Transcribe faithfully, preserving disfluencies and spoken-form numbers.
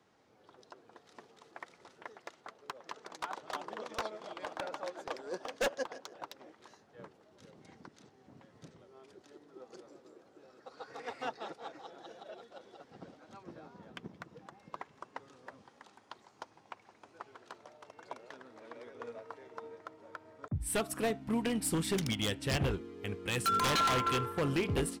Subscribe Prudent Social Media channel and press bell icon for latest